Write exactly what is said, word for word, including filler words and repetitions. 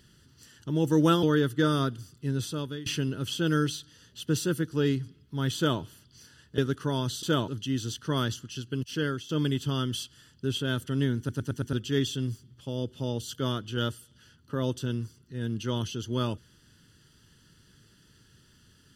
I'm overwhelmed by the glory of God in the salvation of sinners, specifically myself, of the cross itself of Jesus Christ, which has been shared so many times this afternoon. To Jason, Paul, Paul, Scott, Jeff, Carlton, and Josh as well.